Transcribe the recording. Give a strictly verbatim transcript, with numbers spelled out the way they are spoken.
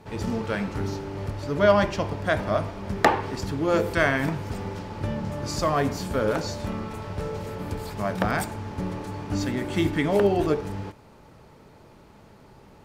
it's more dangerous. So the way I chop a pepper is to work down the sides first, like that. So you're keeping all the